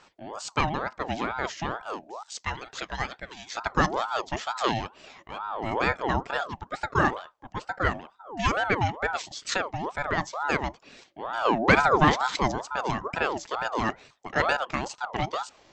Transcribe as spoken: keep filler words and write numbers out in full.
Z pełną odpowiedzialnością, z pełnym przekonaniem powiedzieć, że to prawda, co się dzieje. Na Ukrainie po prostu pełna, po prostu pełna. Wiemy, będę się strzępy informacji nawet. Bardzo uważnie śledząc media ukraińskie media. Amerykański protest